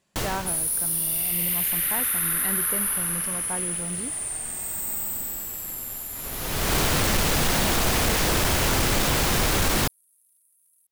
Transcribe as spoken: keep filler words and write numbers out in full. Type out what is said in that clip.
Tard, heu, comme, heu, un élément central, c'est un un des thèmes qu'on dont on va parler aujourd'hui.